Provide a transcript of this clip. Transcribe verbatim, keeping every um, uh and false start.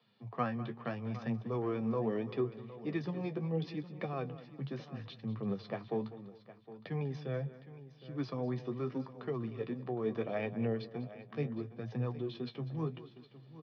and crying to crying he sank lower and lower until it is only the mercy of God which has snatched him from the scaffold. To me, sir, he was always the little curly-headed boy that I had nursed and played with as an elder sister would.